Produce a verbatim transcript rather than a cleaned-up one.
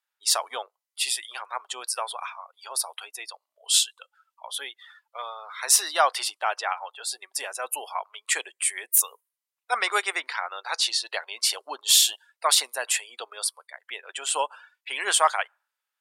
你少用，其实银行他们就会知道说啊，以后少推这种模式的。好，所以呃还是要提醒大家哦，就是你们自己还是要做好明确的抉择。那玫瑰 Giving 卡呢，它其实两年前问世到现在权益都没有什么改变的，就是说平日刷卡